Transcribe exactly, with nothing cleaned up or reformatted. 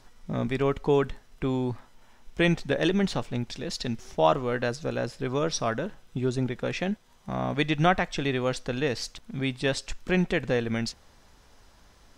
uh, we wrote code to print the elements of linked list in forward as well as reverse order using recursion. Uh, we did not actually reverse the list, we just printed the elements.